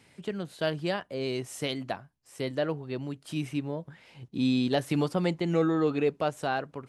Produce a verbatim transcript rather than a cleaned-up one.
Mucha nostalgia, eh, Zelda. Zelda lo jugué muchísimo y lastimosamente no lo logré pasar